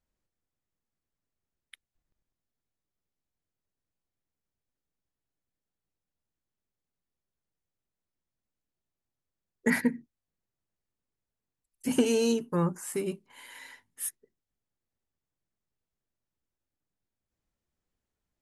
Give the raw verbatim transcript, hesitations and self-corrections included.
Sí, pues sí.